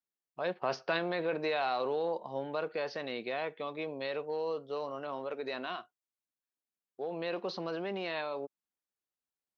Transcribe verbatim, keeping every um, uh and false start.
भाई first time में कर दिया, और वो होमवर्क ऐसे नहीं किया है, क्योंकि मेरे को जो उन्होंने होमवर्क दिया ना, वो मेरे को समझ में नहीं आया।